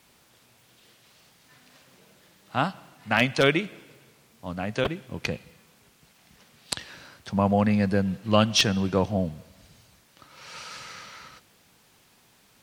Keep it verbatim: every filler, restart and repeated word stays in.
Huh? nine thirty? Oh, nine thirty? Okay. Tomorrow morning and then lunch and we go home.